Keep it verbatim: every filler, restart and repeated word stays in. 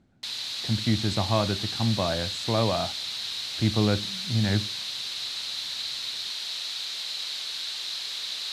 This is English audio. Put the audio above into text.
Computers are harder to come by, are slower. People are, you know,